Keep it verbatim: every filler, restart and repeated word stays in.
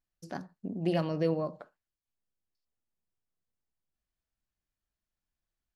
gusta, digamos, de wok.